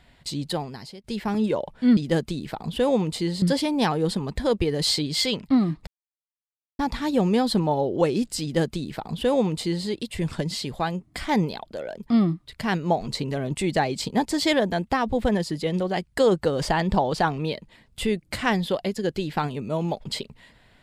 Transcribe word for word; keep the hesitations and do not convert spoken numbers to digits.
几种哪些地方有离的地方、嗯、所以我们其实是这些鸟有什么特别的习性，嗯，那它有没有什么危急的地方，所以我们其实是一群很喜欢看鸟的人，嗯，看猛禽的人聚在一起。那这些人呢，大部分的时间都在各个山头上面去看说，哎，这个地方有没有猛禽。